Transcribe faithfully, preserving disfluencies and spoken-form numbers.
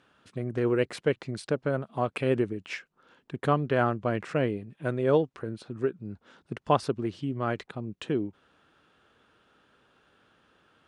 They were expecting Stepan Arkadyevitch to come down by train, and the old prince had written that possibly he might come too.